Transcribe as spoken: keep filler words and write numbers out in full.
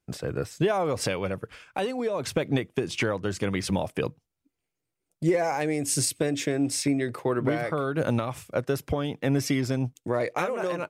say this. Yeah, I'll say it, whatever. I think we all expect Nick Fitzgerald. There's going to be some off-field. Yeah, I mean, suspension, senior quarterback. We've heard enough at this point in the season. Right. I don't know. And